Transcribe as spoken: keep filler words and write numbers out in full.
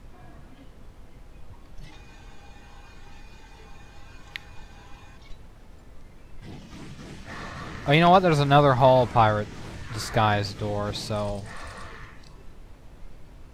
Oh, you know what? There's another Hall Pirate disguise door, so...